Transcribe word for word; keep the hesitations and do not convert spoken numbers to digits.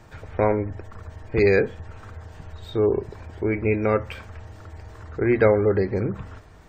from here, so we need not re-download again.